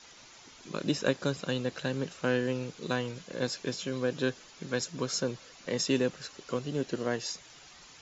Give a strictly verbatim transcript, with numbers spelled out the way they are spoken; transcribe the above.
But these icons are in the climate firing line as extreme weather events worsen and sea levels continue to rise.